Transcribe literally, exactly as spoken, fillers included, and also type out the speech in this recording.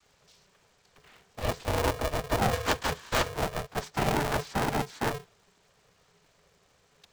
Если руководитель постоянно ссорится,